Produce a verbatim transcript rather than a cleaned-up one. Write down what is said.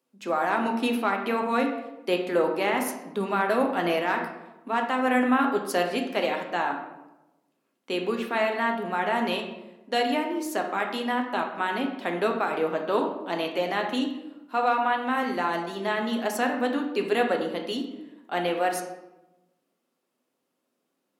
જ્વાળામુખી ફાટ્યો હોય તેટલો ગેસ, ધુમાડો અને રાખ વાતાવરણમાં ઉત્સર્જિત કર્યા હતા. તે બુશફાયરના ધુમાડાને દરિયાની સપાટીના તાપમાને ઠંડો પાડ્યો હતો અને તેનાથી હવામાનમાં લા લીનાની અસર વધુ તીવ્ર બની હતી અને વર્ષ